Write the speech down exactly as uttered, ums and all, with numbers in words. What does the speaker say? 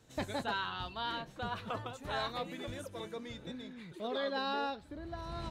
Sama, sama. Kaya nga binilis para gamitin eh. Oh, relax, relax.